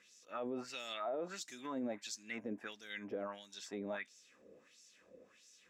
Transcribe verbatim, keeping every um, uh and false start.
I was uh, I was just googling like just Nathan Fielder in general and just seeing like